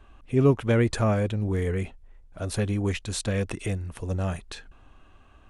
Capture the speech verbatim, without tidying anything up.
He looked very tired and weary, and said he wished to stay at the inn for the night.